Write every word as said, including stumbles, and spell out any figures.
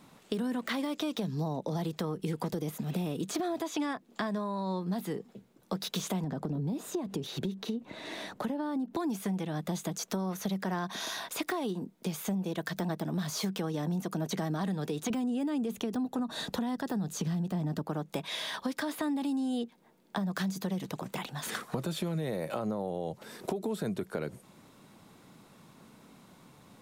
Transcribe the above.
いろいろ海外経験もおありということですので、一番私があのまずお聞きしたいのがこのメシアという響き、これは日本に住んでいる私たちと、それから世界で住んでいる方々のまあ宗教や民族の違いもあるので一概に言えないんですけれども、この捉え方の違いみたいなところって及川さんなりにあの感じ取れるところってありますか？私はね、あの高校生の時から